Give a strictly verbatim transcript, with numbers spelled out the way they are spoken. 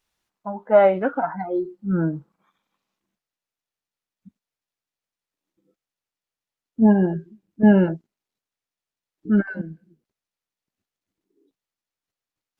Ok, rất là hay. Ừ. Ừ. Ừ. Ừ.